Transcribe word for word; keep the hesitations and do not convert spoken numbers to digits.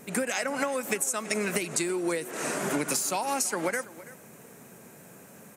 Good. I don't know if it's something that they do with with the sauce or whatever.